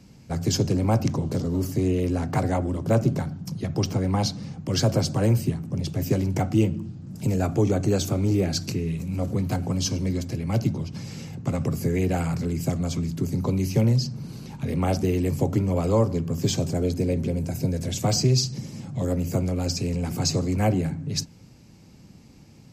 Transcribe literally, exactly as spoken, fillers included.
El acceso telemático, que reduce la carga burocrática y apuesta además por esa transparencia, con especial hincapié en el apoyo a aquellas familias que no cuentan con esos medios telemáticos para proceder a realizar una solicitud en condiciones, además del enfoque innovador del proceso a través de la implementación de tres fases, organizándolas en la fase ordinaria.